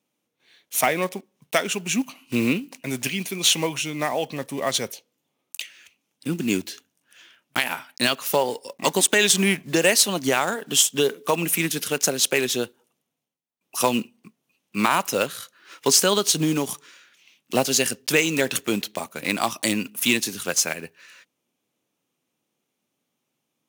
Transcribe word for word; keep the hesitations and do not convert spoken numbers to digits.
Feyenoord op, thuis op bezoek. Mm-hmm. En de drieëntwintigste mogen ze naar Alkmaar toe A Z. Heel benieuwd. Maar ja, in elk geval, ook al spelen ze nu de rest van het jaar, dus de komende vierentwintig wedstrijden spelen ze gewoon matig. Want stel dat ze nu nog, laten we zeggen, tweeëndertig punten pakken in, ach, in vierentwintig wedstrijden.